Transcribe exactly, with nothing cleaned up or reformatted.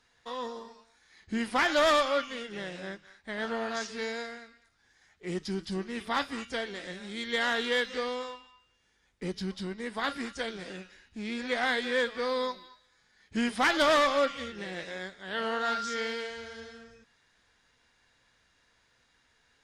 ìfálò nílẹ̀ ẹ̀rọ ránṣẹ́ ètùtù ní fáfitẹ̀lẹ̀ ilé ayé tó ètùtù ní fáfitẹ̀lẹ̀ ilé ayé tó ìfálò nílẹ̀ ẹ̀rọ ránṣẹ́.